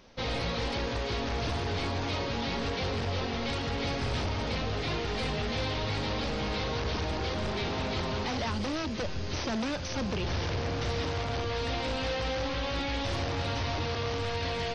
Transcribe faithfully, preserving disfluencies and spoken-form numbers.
الإعداد سماء صبري.